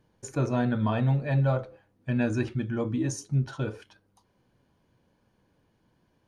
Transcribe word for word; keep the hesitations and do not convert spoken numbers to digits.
seine Meinung ändert, wenn er sich mit Lobbyisten trifft.